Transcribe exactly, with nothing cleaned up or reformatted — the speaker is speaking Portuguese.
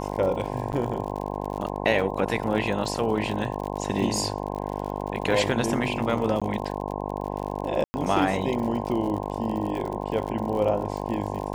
cara. É, com a tecnologia nossa hoje, né? Seria Sim. isso. É que eu acho que honestamente não vai mudar muito. É, não Mas... sei se tem muito o que, o que aprimorar nesse quesito